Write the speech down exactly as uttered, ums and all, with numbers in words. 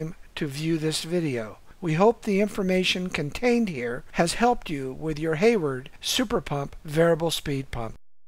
to view this video. We hope the information contained here has helped you with your Hayward Super Pump variable speed pump.